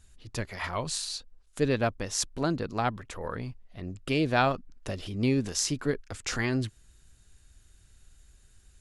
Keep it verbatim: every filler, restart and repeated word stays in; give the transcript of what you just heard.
He took a house, fitted up a splendid laboratory, and gave out that he knew the secret of trans